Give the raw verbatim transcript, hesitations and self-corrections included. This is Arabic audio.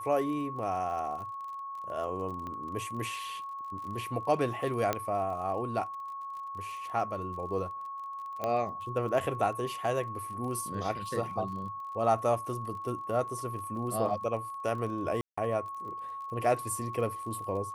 في رأيي ما آه، مش مش مش مقابل حلو يعني، فهقول لا، مش هقبل الموضوع ده. اه عشان انت في الاخر انت هتعيش حياتك بفلوس، مش معكش صحة، هتقبل. ولا هتعرف تظبط، ولا تصرف الفلوس، ولا اه هتعرف تعمل اي حاجة، هت- انك قاعد في السرير كده في فلوس وخلاص.